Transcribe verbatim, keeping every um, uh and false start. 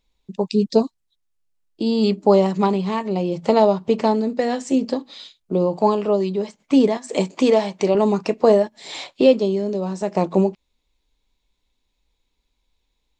un poquito y puedas manejarla. Y esta la vas picando en pedacitos. Luego con el rodillo estiras, estiras, estiras lo más que puedas. Y allí es donde vas a sacar como